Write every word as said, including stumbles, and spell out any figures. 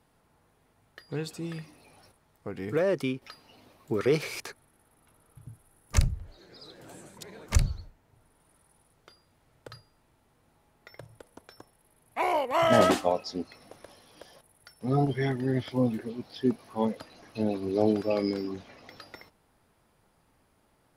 Where's the... Oh, dear. Ready. Recht. Navigatie. Navigator is logical two point and low down